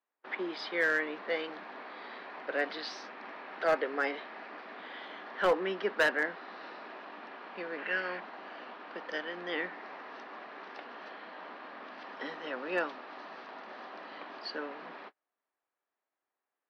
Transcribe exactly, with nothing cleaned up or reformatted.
piece here or anything, but I just thought it might help me get better. Here we go. Put that in there. And there we go. So